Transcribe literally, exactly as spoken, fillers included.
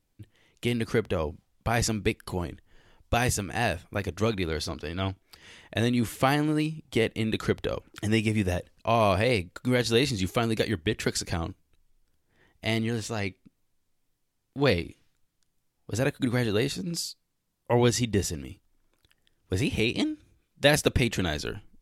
get into crypto, buy some Bitcoin, buy some F, like a drug dealer or something, you know? And then you finally get into crypto and they give you that, oh, hey, congratulations, you finally got your Bittrex account. And you're just like, wait, was that a congratulations? Or was he dissing me? Was he hating? That's the patronizer.